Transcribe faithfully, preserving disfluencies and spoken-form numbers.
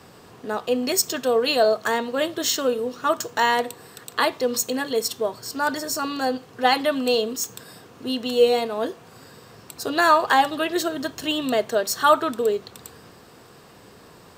Now in this tutorial I am going to show you how to add items in a list box. Now this is some uh, random names, V B A and all. So now I am going to show you the three methods how to do it.